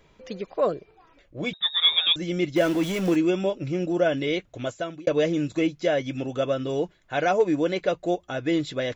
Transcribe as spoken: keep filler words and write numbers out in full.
igikoni iyi miryango yimuriwemo nk'ingurane ku masambu yabo yahinzwe y'icyayi mu Rugabano hari aho biboneka ko abenshi baya